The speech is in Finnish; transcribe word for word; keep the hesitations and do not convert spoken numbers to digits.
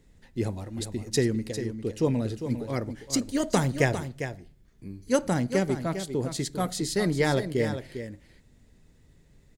Ihan varmasti, että se ei ole mikään se juttu, että suomalaiset, suomalaiset niin arvo. Sitten jotain kävi. Jotain kävi, jotain kävi, jotain kävi kaksituhatta, siis kaksi sen jälkeen. jälkeen